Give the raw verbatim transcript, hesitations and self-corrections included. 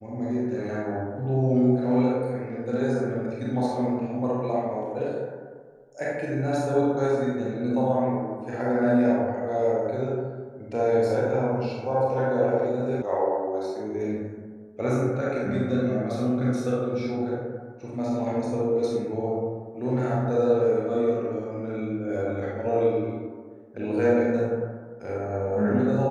مهمة جدًا يعني، وبرضه ممكن أقول لك إن أنت لازم لمّا تيجي مثلًا تحمّر اللحمة أو الفراخ، اتأكد إنها استوت كويس جدًا، لإن طبعًا لو في حاجة نيّة أو حاجة كده، أنت ساعتها مش هتعرف ترجّع الأكل ده ترجع وهو يستوي تاني، فلازم تتأكد جدًا، يعني مثلًا ممكن تستخدم شوكة، تشوف مثلًا اللحمة استوت كويس من جوّه، لونها ابتدى يغيّر من ال الإحمرار ال الغامق ده، آآ إمم. كل ده